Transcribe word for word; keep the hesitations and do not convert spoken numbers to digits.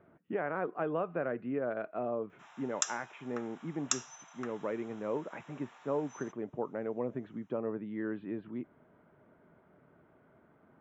Yeah, and I, I love that idea of, you know, actioning, even just, you know, writing a note, I think is so critically important. I know one of the things we've done over the years is we